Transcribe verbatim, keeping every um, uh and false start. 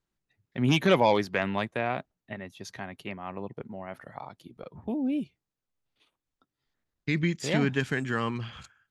I mean, he could have always been like that, and it just kind of came out a little bit more after hockey, but whoo-wee. He beats yeah. to a different drum.